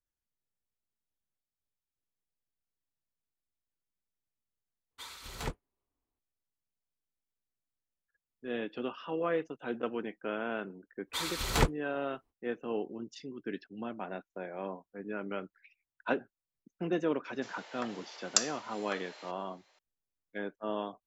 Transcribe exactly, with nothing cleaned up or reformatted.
네. 저도 하와이에서 살다 보니깐 그 캘리포니아에서 온 친구들이 정말 많았어요. 왜냐하면 가 상대적으로 가장 가까운 곳이잖아요, 하와이에서. 그래서